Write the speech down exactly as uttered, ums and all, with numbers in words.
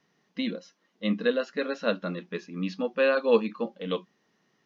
entre las que resaltan el pesimismo pedagógico, el